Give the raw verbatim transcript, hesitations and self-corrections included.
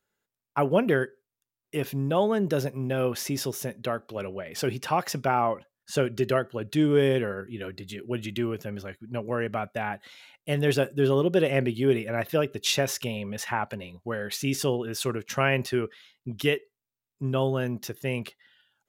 I wonder if Nolan doesn't know Cecil sent Darkblood away. So he talks about, so did Darkblood do it? Or, you know, did you, what did you do with him? He's like, don't worry about that. And there's a, there's a little bit of ambiguity. And I feel like the chess game is happening where Cecil is sort of trying to get Nolan to think,